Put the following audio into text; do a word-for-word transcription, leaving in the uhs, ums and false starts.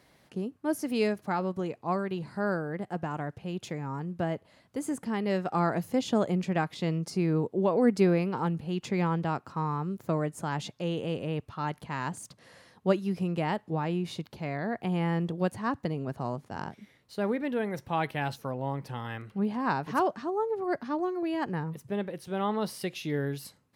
Okay. Most of you have probably already heard about our Patreon, but this is kind of our official introduction to what we're doing on patreon.com forward slash AAA podcast, what you can get, why you should care, and what's happening with all of that. So we've been doing this podcast for a long time. We have. It's how how long have we, how long are we at now? It's been a, it's been almost six years.